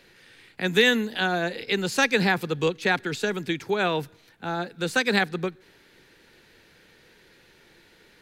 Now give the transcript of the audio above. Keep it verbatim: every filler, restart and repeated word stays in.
And then uh, in the second half of the book, chapter seven through twelve, uh, the second half of the book